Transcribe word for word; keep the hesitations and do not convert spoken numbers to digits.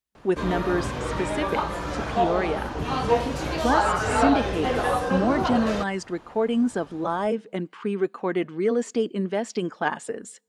with numbers specific to Peoria, plus syndicate more generalized recordings of live and pre-recorded real estate investing classes